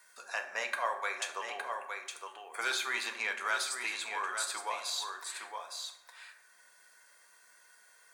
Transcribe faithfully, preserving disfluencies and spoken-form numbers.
and make our way to the Lord. Our way to the Lord. For this reason he addressed these words to us.